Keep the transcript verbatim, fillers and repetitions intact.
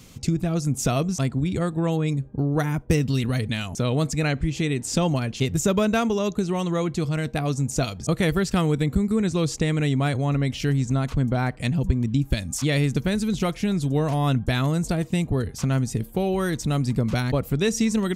two thousand subs. Like, we are growing rapidly right now. So once again, I appreciate it so much. Hit the sub button down below because we're on the road to one hundred thousand subs. Okay, first comment. With Nkunku and his low stamina, you might want to make sure he's not coming back and helping the defense. Yeah, his defensive instructions were on balanced, I think, where sometimes he hit forward, sometimes he come back. But for this season, we're going